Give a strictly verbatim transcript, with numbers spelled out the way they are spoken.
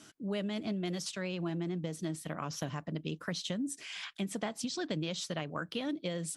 women in ministry, women in business that are also happen to be Christians. And so that's usually the niche that I work in is